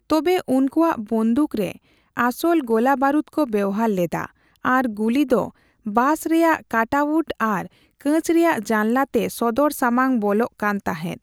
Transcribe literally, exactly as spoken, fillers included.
ᱛᱚᱵᱮ, ᱩᱱᱠᱩᱣᱟᱜ ᱵᱚᱱᱫᱷᱩᱠ ᱨᱮ ᱟᱥᱚᱞ ᱜᱚᱞᱟᱹᱵᱟᱹᱨᱩᱫᱽ ᱠᱚ ᱵᱮᱣᱦᱟᱨ ᱞᱮᱫᱟ ᱟᱨ ᱜᱩᱞᱤ ᱫᱚ ᱵᱟᱥ ᱨᱮᱭᱟᱜ ᱠᱟᱴᱟᱣᱩᱴ ᱟᱨ ᱠᱟᱸᱪ ᱨᱮᱭᱟᱜ ᱡᱟᱱᱞᱟ ᱛᱮ ᱥᱚᱫᱚᱨ ᱥᱟᱢᱟᱝ ᱵᱚᱞᱚᱜ ᱠᱟᱱ ᱛᱟᱦᱮᱸᱫ ᱾